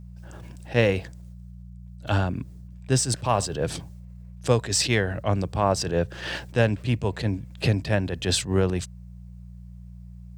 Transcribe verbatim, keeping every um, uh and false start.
hey, um, this is positive. Focus here on the positive. Then people can, can tend to just really